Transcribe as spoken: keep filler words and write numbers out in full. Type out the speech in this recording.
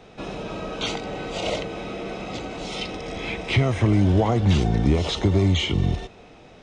Carefully widening the excavation